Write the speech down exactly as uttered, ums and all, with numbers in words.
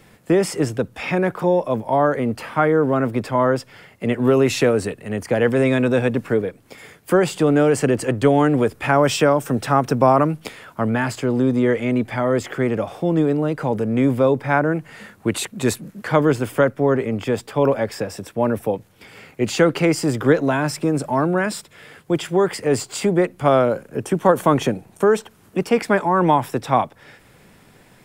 This is the pinnacle of our entire run of guitars, and it really shows it, and it's got everything under the hood to prove it. First, you'll notice that it's adorned with PowerShell from top to bottom. Our master luthier, Andy Powers, created a whole new inlay called the Nouveau pattern, which just covers the fretboard in just total excess. It's wonderful. It showcases Grit Laskin's armrest, which works as two-bit, uh, a two-part function. First, it takes my arm off the top.